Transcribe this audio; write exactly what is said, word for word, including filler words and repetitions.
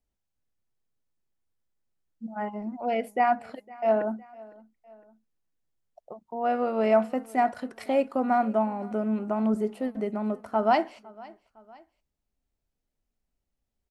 Ouais, ouais, c'est un truc. euh, Ouais, ouais, ouais. En fait, c'est un truc très commun dans, dans, dans nos études et dans notre travail.